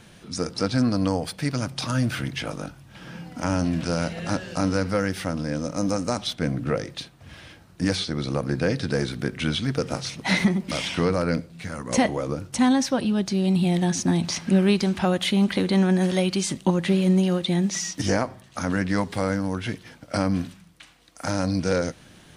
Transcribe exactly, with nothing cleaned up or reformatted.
that, that in the north people have time for each other, and uh, and they're very friendly, and, and that's been great. Yesterday was a lovely day. Today's a bit drizzly, but that's that's good. I don't care about T- the weather. Tell us what you were doing here last night. You were reading poetry, including one of the ladies, Audrey, in the audience. Yeah, I read your poem, Audrey, um, and uh,